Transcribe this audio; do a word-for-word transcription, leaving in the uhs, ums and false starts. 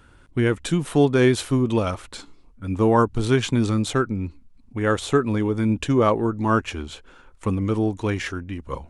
We have two full days' food left, and though our position is uncertain, we are certainly within two outward marches from the middle glacier depot.